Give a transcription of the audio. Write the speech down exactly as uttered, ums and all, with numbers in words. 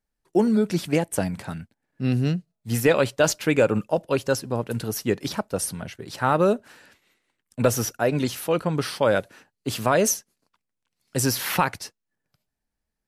unmöglich wert sein kann. Mhm. Wie sehr euch das triggert und ob euch das überhaupt interessiert. Ich habe das zum Beispiel. Ich habe, und das ist eigentlich vollkommen bescheuert, ich weiß, es ist Fakt,